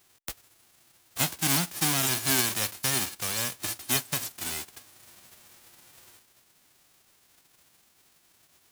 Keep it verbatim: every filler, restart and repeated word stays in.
Auch die maximale Höhe der Quellensteuer ist hier festgelegt.